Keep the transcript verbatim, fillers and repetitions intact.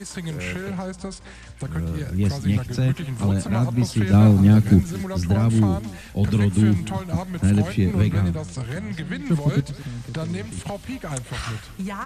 nechce, ale rád by si dal nejakú zdravú odrodu, najlepšie vegán.